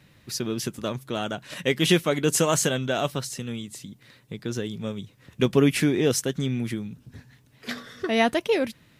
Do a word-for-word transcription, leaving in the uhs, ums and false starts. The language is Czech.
způsobem se to tam vkládá. Jakože fakt docela sranda a fascinující. Jako zajímavý. Doporučuji i ostatním mužům. A já taky